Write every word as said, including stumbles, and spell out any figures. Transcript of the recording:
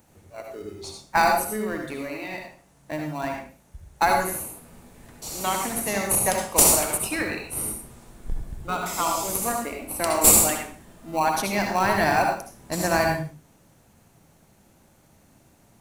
after this? As we were doing it, and like, I was not going to say I was skeptical, but I was curious about how it was working. So I was like watching it line up, and then I'd